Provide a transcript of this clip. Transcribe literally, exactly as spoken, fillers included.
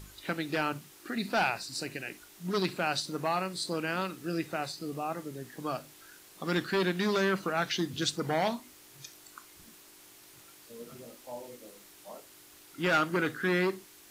coming down pretty fast. It's like a really fast to the bottom, slow down, really fast to the bottom, and then come up. I'm going to create a new layer for actually just the ball. So we're going to follow the what? Yeah, I'm going to create